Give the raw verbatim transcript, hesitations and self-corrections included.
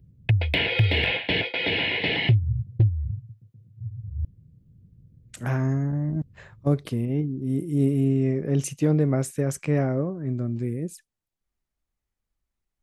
Ah, ok. ¿Y, y el sitio donde más te has quedado, en dónde es?